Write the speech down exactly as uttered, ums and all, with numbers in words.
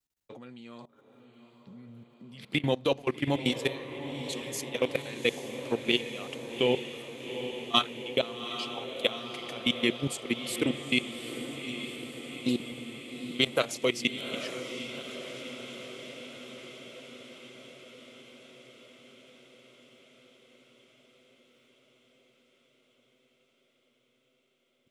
come il mio, mhmm, il primo dopo il primo mese mi sono in sedia a rotelle con problemi a tutto, mani, gambe, ginocchia, anche caviglie e muscoli distrutti, quindi diventa s poi sì difficile.